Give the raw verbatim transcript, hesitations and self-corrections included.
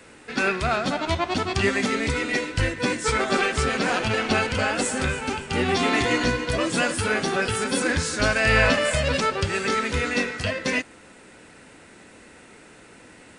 Gele, gele, gele, petițioare, cera de mătasă. Gele, gele, gele, roza străbă, țâțășoarea iasă. Gele, gele, gele,